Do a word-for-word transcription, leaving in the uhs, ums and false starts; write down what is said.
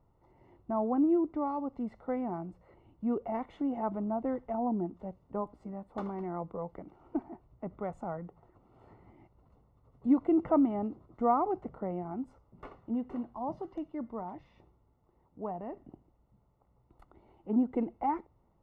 Now when you draw with these crayons, you actually have another element that, oh, see, that's why mine are all broken. I press hard. You can come in, draw with the crayons, and you can also take your brush, wet it, and you can act